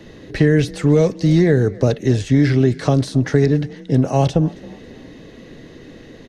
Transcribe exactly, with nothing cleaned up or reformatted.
Appears throughout the year but is usually concentrated in autumn.